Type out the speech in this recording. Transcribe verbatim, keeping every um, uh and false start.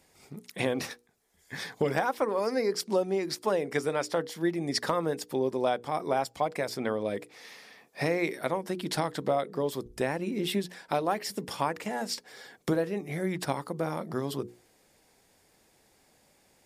And what happened, well, let me, expl- let me explain, because then I started reading these comments below the last podcast, and they were like, hey, I don't think you talked about girls with daddy issues. I liked the podcast, but I didn't hear you talk about girls with